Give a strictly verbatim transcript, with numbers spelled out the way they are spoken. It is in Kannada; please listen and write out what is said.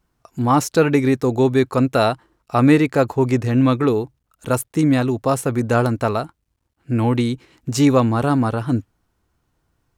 ಮಾಸ್ಟರ್ ಡಿಗ್ರಿ ತೊಗೋಬೇಕಂತ ಅಮೆರಿಕಾಗ್ ಹೋಗಿದ್ ಹೆಣ್ಮಗ್ಳು ರಸ್ತಿ ಮ್ಯಾಲ್ ಉಪಾಸ ಬಿದ್ದಾಳಂತಲಾ ನೋಡಿ ಜೀವ ಮರಮರ ಅಂತ್.